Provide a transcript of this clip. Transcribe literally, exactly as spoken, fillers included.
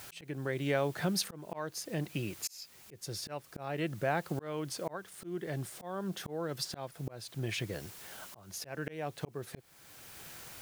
Michigan Radio comes from Arts and Eats. It's a self-guided backroads art, food, and farm tour of Southwest Michigan on Saturday, October fifth.